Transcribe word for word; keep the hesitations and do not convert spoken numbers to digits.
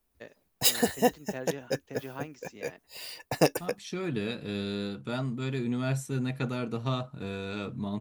E, e, senin için tercih tercih hangisi yani? Abi şöyle, e, ben böyle üniversite ne kadar daha e,